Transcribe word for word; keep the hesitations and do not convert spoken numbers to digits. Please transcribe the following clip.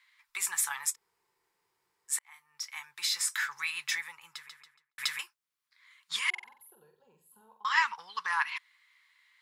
business owners and ambitious, career-driven individuals. Yeah, absolutely. So I am all about